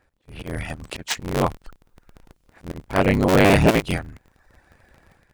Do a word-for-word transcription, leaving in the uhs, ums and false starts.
You hear him catching you up, and then padding away ahead again.